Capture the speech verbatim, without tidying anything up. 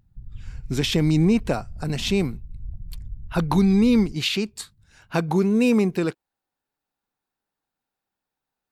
זה שמינית אנשים הגונים אישית, הגונים אינטלקטואלית,